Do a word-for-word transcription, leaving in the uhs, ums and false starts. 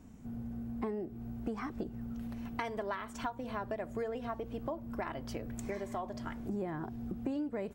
and be happy. And the last healthy habit of really happy people, gratitude. Hear this all the time. Yeah, being grateful.